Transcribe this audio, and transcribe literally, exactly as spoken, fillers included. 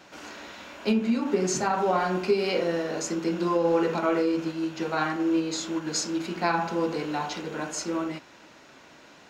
E in più pensavo anche, eh, sentendo le parole di Giovanni sul significato della celebrazione